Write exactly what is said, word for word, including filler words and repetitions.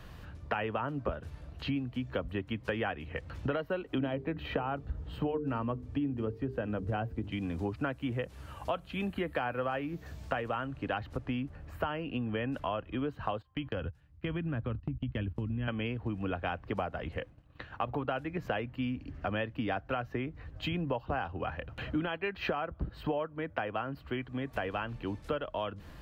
Taiwan पर चीन की कब्जे की तैयारी है। दरअसल यूनाइटेड शार्प स्वॉर्ड नामक तीन दिवसीय सैन्य अभ्यास की चीन ने घोषणा की है और चीन की यह कार्रवाई ताइवान की राष्ट्रपति साई इंग-वेन और US house speaker Kevin McCarthy की कैलिफोर्निया में हुई मुलाकात के बाद आई है। आपको बता दें कि साई की अमेरिकी यात्रा से चीन बौखलाया हुआ है। यूनाइटेड शार्प स्वॉर्ड में ताइवान स्ट्रेट में ताइवान के उत्तर और